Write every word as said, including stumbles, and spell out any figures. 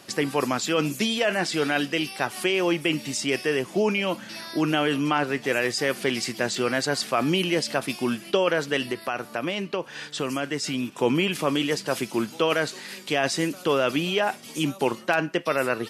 Esta información, Día Nacional del Café, hoy veintisiete de junio. Una vez más reiterar esa felicitación a esas familias caficultoras del departamento. Son más de cinco mil familias caficultoras que hacen todavía importante para la región